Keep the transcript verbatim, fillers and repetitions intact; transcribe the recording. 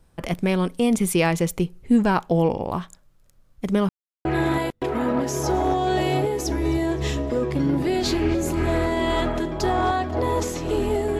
että meillä on ensisijaisesti hyvä olla. Että meillä on visions let the darkness heal.